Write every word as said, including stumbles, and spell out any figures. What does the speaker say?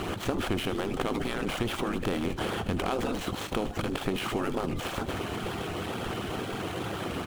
Some fishermen come here and fish for a day, and others stop and fish for a month.